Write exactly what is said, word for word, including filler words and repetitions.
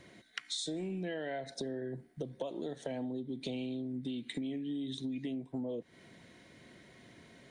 Soon thereafter, the Butler family became the community's leading promoter.